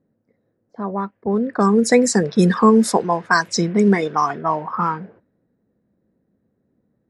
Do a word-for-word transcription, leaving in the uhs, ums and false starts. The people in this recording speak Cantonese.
籌劃本港精神健康服務發展的未來路向